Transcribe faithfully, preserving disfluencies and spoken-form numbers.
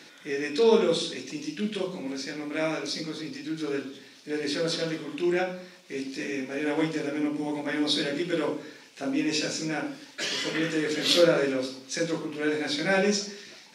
eh, de todos los este, institutos, como recién nombraba, de los cinco institutos del, de la Dirección Nacional de Cultura. Este, Mariana Huayta también no pudo acompañarnos hoy aquí, pero también ella es una ferviente defensora de los centros culturales nacionales.